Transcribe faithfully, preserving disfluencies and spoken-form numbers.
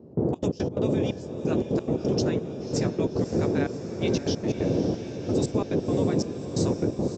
Oto przykładowy list z adresem sztuczna inteligencja blog kropka p l. Nie cieszę się. Bardzo słabe klonować osoby.